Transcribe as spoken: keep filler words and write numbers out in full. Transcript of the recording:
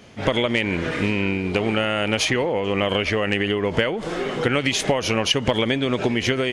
Parlament d'una nació o d'una regió a nivell europeu que no disposa en el seu Parlament d'una comissió de